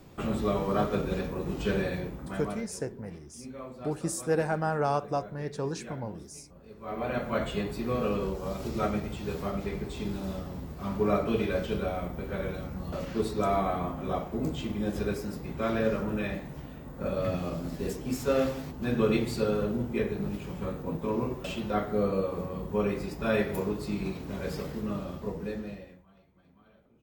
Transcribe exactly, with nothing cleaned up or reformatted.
Kötü hissetmeliyiz. Bu hisleri hemen rahatlatmaya çalışmamalıyız. Evaluarea pacienților, atât la medicii de familie cât și în ambulatoriile acelea pe care le-am pus la, la punct și, bineînțeles, în spitale, rămâne uh, deschisă. Ne dorim să nu pierdem în niciun fel controlul și dacă vor exista evoluții care să pună probleme